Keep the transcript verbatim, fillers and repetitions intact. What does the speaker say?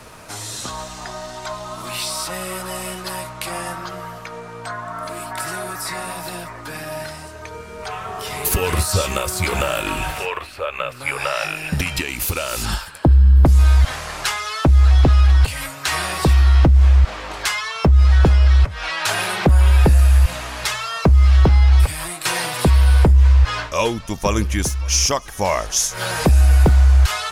We sinning again. We glued to the bed. Forza Nacional. Forza Nacional. D J Fran. Alto-falantes Shock Force.